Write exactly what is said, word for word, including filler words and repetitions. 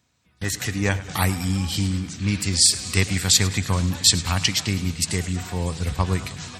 His career, that is he made his debut for Celtic on St Patrick's Day, made his debut for the Republic